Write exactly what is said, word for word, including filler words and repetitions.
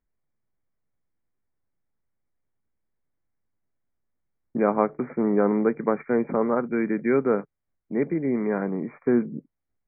Ya haklısın, yanımdaki başka insanlar da öyle diyor da ne bileyim yani işte